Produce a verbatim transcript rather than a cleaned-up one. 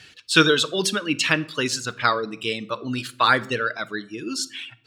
So there's ultimately ten places of power in the game, but only five that are ever used.